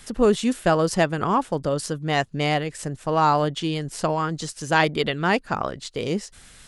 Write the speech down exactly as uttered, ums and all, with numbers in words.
Suppose you fellows have an awful dose of mathematics and philology and so on, just as I did in my college days.